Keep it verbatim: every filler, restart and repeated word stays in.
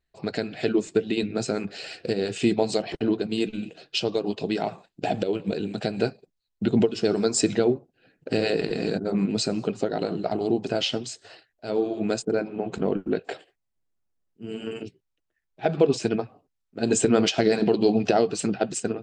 في مكان حلو في برلين مثلا، آه، في منظر حلو جميل، شجر وطبيعة، بحب أوي الم- المكان ده. بيكون برضو شوية رومانسي الجو. آه، مثلا ممكن أتفرج على على الغروب بتاع الشمس. أو مثلا ممكن أقول لك، مم، بحب برضو السينما. مع إن السينما مش حاجة يعني برضو ممتعة أوي، بس أنا بحب السينما.